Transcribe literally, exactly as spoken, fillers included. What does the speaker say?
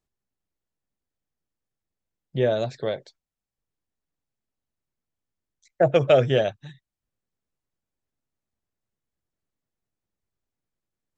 Yeah, that's correct. Well, yeah.